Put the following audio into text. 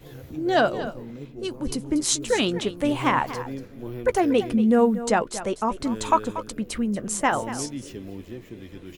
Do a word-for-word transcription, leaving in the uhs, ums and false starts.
No, it would have been strange if they had, but I make no doubt they often talk of it between themselves.